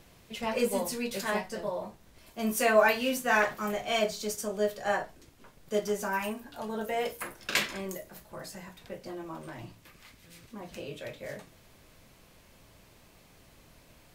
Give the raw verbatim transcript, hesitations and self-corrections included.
retractable. is it's retractable. And so I use that on the edge just to lift up the design a little bit. And of course I have to put denim on my, my page right here.